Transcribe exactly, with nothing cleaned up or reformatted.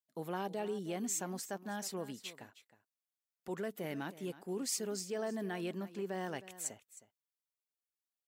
Ovládali jen samostatná slovíčka. Podle témat je kurz rozdělen na jednotlivé lekce.